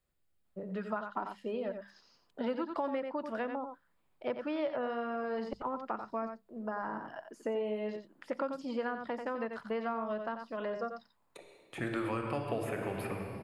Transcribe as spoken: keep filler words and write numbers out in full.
devoir pas fait. euh, J'ai doute qu'on m'écoute vraiment. Et puis, euh, j'ai honte parfois. Bah, c'est, c'est comme si j'ai l'impression d'être déjà en retard sur les autres. Tu ne devrais pas penser comme ça.